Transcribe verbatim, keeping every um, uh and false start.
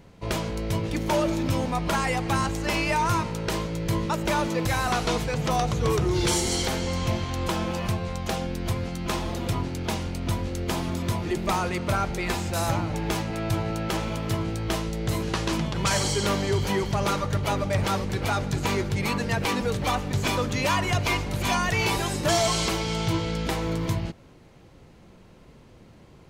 Que fosse numa praia passear, mas que ao chegar lá você só chorou. Lhe falei pra pensar, mas você não me ouviu. Falava, cantava, berrava, gritava, dizia: querida, minha vida e meus passos precisam diariamente dos carinhos teus.